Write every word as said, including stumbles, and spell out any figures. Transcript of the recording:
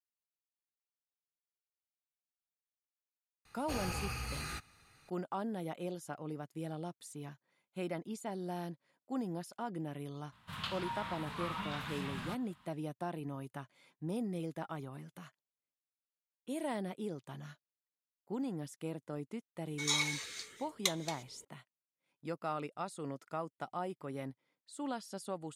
Kauan sitten, kun Anna ja Elsa olivat vielä lapsia, heidän isällään, kuningas Agnarilla, oli tapana kertoa heille jännittäviä tarinoita menneiltä ajoilta. Eräänä iltana kuningas kertoi tyttärilleen Pohjan väestä, joka oli asunut kautta aikojen sulassa sovussa